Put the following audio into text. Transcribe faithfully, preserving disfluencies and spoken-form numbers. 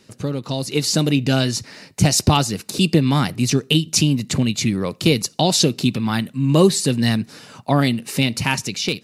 protocols if somebody does test positive. Keep in mind, these are eighteen to twenty-two year old kids. Also keep in mind, most of them are in fantastic shape.